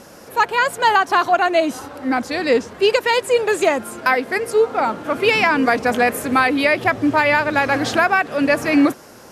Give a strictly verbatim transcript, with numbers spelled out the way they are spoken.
Verkehrsmeldertag oder nicht? Natürlich. Wie gefällt es Ihnen bis jetzt? Ah, ich finde es super. Vor vier Jahren war ich das letzte Mal hier. Ich habe ein paar Jahre leider geschlabbert und deswegen muss